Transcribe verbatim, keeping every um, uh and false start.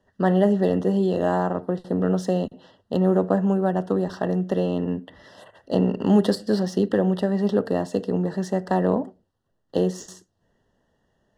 maneras diferentes de llegar. Por ejemplo, no sé, en Europa es muy barato viajar en tren, en muchos sitios así, pero muchas veces lo que hace que un viaje sea caro es